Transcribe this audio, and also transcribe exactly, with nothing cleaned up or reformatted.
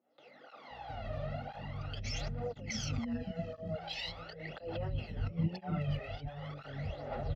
Только я